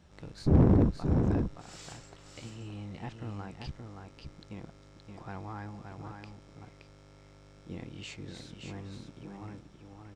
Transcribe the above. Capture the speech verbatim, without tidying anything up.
goes, goes about that, about that. And after and like, after like, you know, you know, quite a while, quite a while, like, you know, you choose yeah, you when you want to, you want to.